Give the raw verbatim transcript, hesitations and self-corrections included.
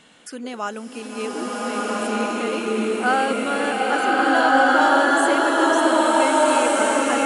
सुनने वालों के लिए